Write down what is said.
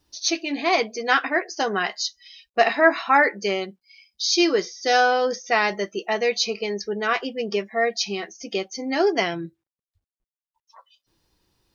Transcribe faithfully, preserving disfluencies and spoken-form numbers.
chicken head did not hurt so much, but her heart did. She was so sad that the other chickens would not even give her a chance to get to know them.